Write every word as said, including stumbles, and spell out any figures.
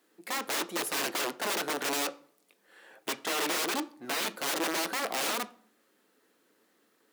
பாத்திய சாலைகள் தவறுகின்றன. விக்டோரியாவில் நோய் காரணமாக ஆறு